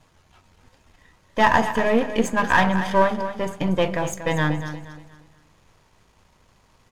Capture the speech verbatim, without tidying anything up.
Der Asteroid ist nach einem Freund des Entdeckers benannt.